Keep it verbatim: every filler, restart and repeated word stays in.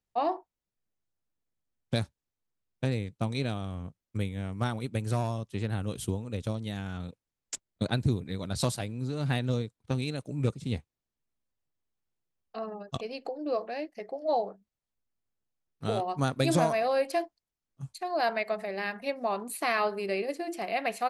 Ồ, Thế à? Thế thì tao nghĩ là mình à, mang một ít bánh do từ trên Hà Nội xuống để cho nhà ờ, ăn thử để gọi là so sánh giữa hai nơi. Tao nghĩ là cũng được chứ nhỉ. ờ, Ờ, thế thì cũng được đấy, thấy cũng ổn. ờ, Ủa, mà bánh nhưng mà do mày ơi, chắc chắc là mày còn phải làm thêm món xào gì đấy nữa chứ, chả lẽ mày cho